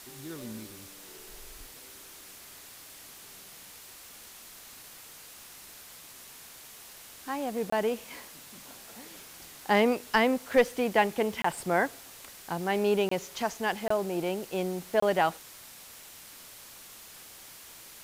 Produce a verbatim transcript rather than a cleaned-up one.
yearly meeting. Hi, everybody. I'm, I'm Christy Duncan Tesmer. Uh, my meeting is Chestnut Hill meeting in Philadelphia.